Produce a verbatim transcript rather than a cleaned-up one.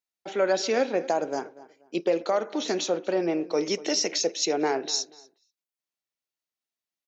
La floració es retarda i pel corpus ens sorprenen collites excepcionals.